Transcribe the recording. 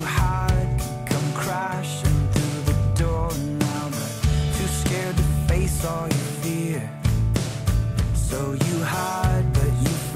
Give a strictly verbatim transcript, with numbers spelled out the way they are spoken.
heart could come crashing through the door now, but too scared to face all your fear. So you hide, but you